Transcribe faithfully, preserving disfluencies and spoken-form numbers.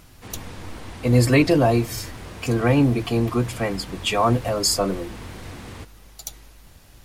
In his later life, Kilrain became good friends with John L. Sullivan.